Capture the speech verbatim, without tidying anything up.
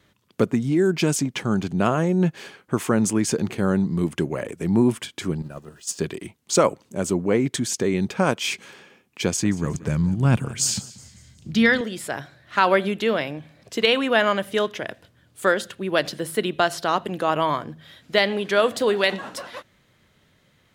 But the year Jessie turned nine, her friends Lisa and Karen moved away. They moved to another city. So, as a way to stay in touch, Jessie wrote them letters. Dear Lisa, how are you doing? Today we went on a field trip. First, we went to the city bus stop and got on. Then we drove till we went...